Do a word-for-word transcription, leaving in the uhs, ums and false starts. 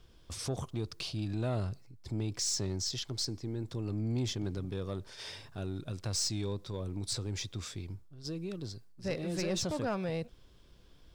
להפוך להיות קהילה, it makes sense, יש גם סנטימנט עולמי שמדבר על, על, על תעשיות או על מוצרים שיתופיים, וזה הגיע לזה. ו- זה, ויש זה פה גם